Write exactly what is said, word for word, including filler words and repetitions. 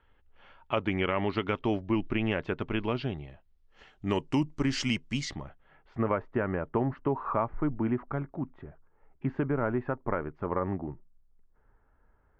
Аденирам уже готов был принять это предложение. Но тут пришли письма с новостями о том, что хаффы были в Калькутте и собирались отправиться в Рангун.